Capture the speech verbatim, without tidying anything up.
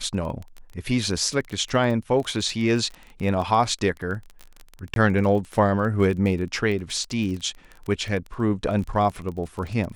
No. If he's as slick as trying folks as he is in a hoss dicker, returned an old farmer who had made a trade of steeds which had proved unprofitable for him.